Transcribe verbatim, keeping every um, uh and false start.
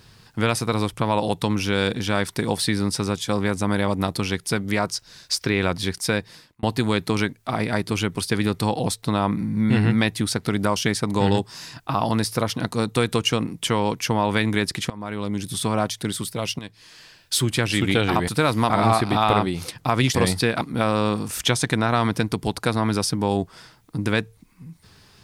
Veľa sa teraz rozprávalo o tom, že, že aj v tej off-season sa začal viac zameriavať na to, že chce viac strieľať, že chce, motivuje to, že aj, aj to, že proste videl toho Austona mm-hmm. Matthewsa, ktorý dal šesťdesiat gólov mm-hmm. a on je strašne, ako, to je to, čo, čo, čo mal Wayne Gretzky, čo mal Mario Lemieux, že to sú hráči, ktorí sú strašne súťaživí. súťaživí. A to teraz má, a musí byť prvý. A, a vidíš okay. proste, a, a, v čase, keď nahrávame tento podcast, máme za sebou dve